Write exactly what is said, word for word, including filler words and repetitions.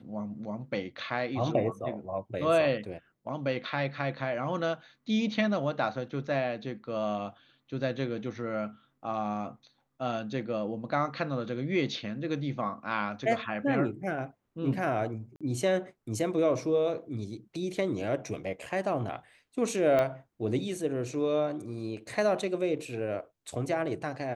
往往北开，一直往北走，这个往北走，对，对，往北开开开。然后呢，第一天呢，我打算就在这个就在这个就是啊呃这个我们刚刚看到的这个月前这个地方啊，这个哎，那海边儿，你看啊，你嗯。看啊，你你先你先不要说，你第一天你要准备开到哪儿，就是我的意思是说，你开到这个位置，从家里大概